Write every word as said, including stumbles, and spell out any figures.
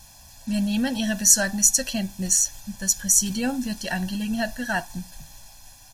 Wir nehmen Ihre Besorgnis zur Kenntnis, und das Präsidium wird die Angelegenheit beraten.